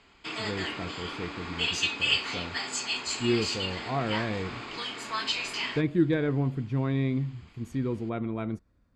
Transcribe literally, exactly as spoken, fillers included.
very special sacred music. So beautiful. All right. Thank you again, everyone, for joining. You can see those eleven elevens.